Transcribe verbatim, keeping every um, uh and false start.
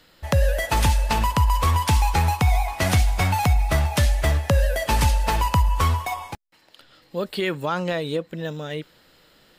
okay வாங்க எப்படி நம்ம